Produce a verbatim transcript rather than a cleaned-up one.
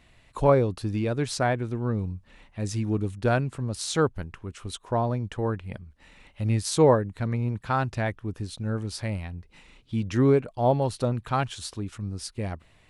coiled to the other side of the room, as he would have done from a serpent which was crawling toward him, and his sword coming in contact with his nervous hand, he drew it almost unconsciously from the scabbard.